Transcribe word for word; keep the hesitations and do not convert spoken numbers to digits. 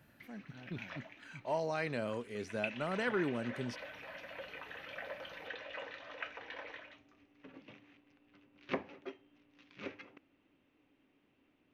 All I know is that not everyone can...